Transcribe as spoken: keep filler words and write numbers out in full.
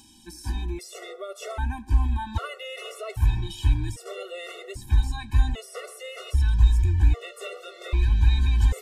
The city straight while trying to put my mind at ease, like finishing this melody. This feels like a necessity, so this could be the death of me.